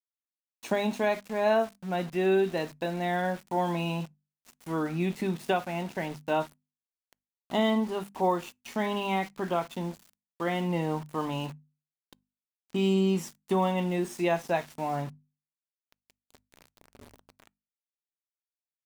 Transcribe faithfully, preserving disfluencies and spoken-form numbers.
Train Track Trev, my dude that's been there for me for YouTube stuff and train stuff. And, of course, Trainiac Productions, brand new for me. He's doing a new C S X line.